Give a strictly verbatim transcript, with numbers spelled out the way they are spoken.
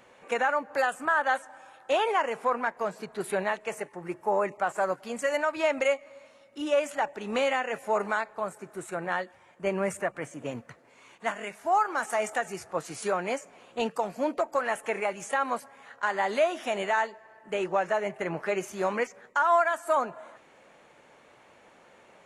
quedaron plasmadas en la reforma constitucional que se publicó el pasado quince de noviembre y es la primera reforma constitucional de nuestra presidenta. Las reformas a estas disposiciones, en conjunto con las que realizamos a la Ley General de Igualdad entre Mujeres y Hombres, ahora son